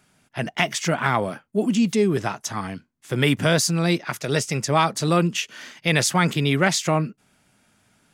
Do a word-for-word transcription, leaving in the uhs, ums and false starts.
An extra hour. What would you do with that time? For me personally, after listening to Out to Lunch in a swanky new restaurant,